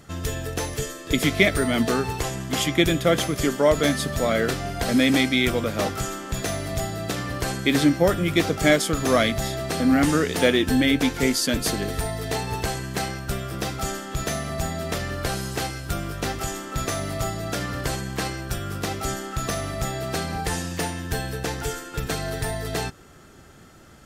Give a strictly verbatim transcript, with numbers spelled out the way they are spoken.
If you can't remember, you should get in touch with your broadband supplier and they may be able to help. It is important you get the password right, and remember that it may be case sensitive.